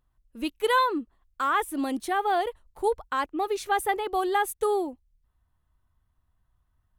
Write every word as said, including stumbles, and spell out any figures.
विक्रम! आज मंचावर खूप आत्मविश्वासाने बोललास तू!